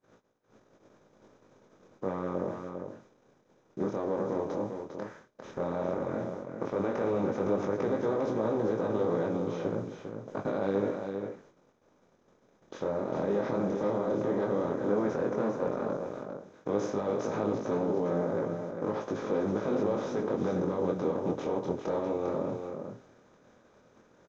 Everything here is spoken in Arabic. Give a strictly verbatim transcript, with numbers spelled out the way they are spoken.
ف بتاع بركات اه ف... فده كان فده فكده كده غصب عني بقيت أهلاوي يعني مش أي فأي حد فاهم عايز يرجع أهلاوي ساعتها ف بس لا اتسحلت ورحت في دخلت بقى في السكة بجد بقى وبدأت أروح ماتشات وبتاع